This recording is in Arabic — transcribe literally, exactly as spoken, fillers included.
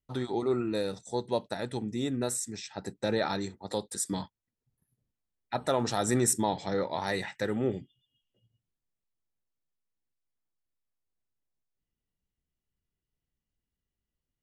يقولوا الخطبة بتاعتهم دي الناس مش هتتريق عليهم، هتقعد تسمعها. حتى لو مش عايزين يسمعوا هي- هيحترموهم.